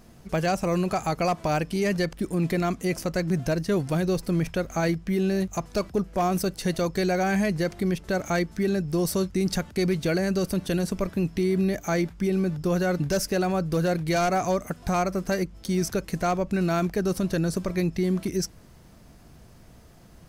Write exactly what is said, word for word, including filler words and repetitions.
पचास रनों का आंकड़ा पार किया है, जबकि उनके नाम एक शतक भी दर्ज है। वहीं दोस्तों मिस्टर आईपीएल ने अब तक कुल पाँच सौ छह चौके लगाए हैं, जबकि मिस्टर आईपीएल ने दो सौ तीन छक्के भी जड़े हैं। दोस्तों चेन्नई सुपर किंग टीम ने आईपीएल में दो हज़ार दस के अलावा दो हज़ार ग्यारह और अठारह तथा इक्कीस का खिताब अपने नाम के। दोस्तों चेन्नई सुपर किंग टीम की इस